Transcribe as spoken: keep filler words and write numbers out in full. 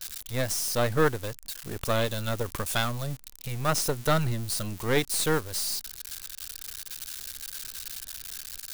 "Yes, I heard of it," replied another profoundly. "He must have done him some great service."